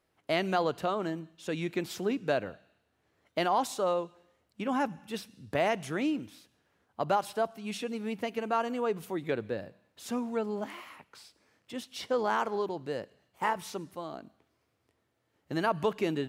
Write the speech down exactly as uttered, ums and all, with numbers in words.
and melatonin so you can sleep better. And also, you don't have just bad dreams about stuff that you shouldn't even be thinking about anyway before you go to bed. So relax. Just chill out a little bit. Have some fun. And then I bookended